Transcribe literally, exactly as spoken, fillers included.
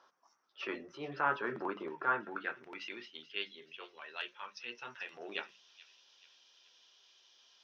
全尖沙咀每條街每日每小時嘅嚴重違例泊車真係無人